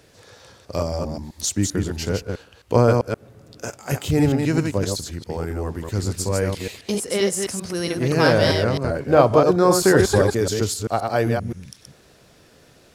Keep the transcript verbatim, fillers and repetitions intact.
um, speakers and shit. But I can't even give advice to people anymore because it's like it's it is completely different yeah, climate. Yeah, no, but no, seriously, like it's just I. I